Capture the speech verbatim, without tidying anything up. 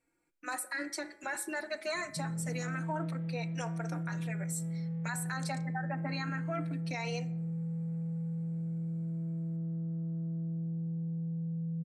Más ancha, más larga que ancha sería mejor porque, no, perdón, al revés. Más ancha que larga sería mejor porque ahí